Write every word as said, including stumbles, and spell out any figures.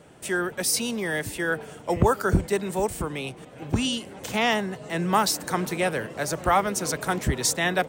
If you're a senior, if you're a worker who didn't vote for me, we can and must come together as a province, as a country, to stand up